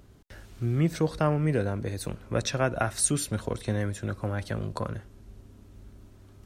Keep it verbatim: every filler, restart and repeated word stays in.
میفروختم و میدادم بهتون و چقدر افسوس میخورد که نمیتونه کمکمون کنه.